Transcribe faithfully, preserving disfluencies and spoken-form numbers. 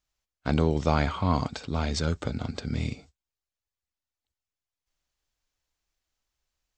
and all thy heart lies open unto me.